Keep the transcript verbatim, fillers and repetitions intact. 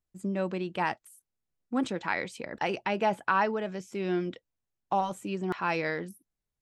nobody gets winter tires here. I, I guess I would have assumed all season tires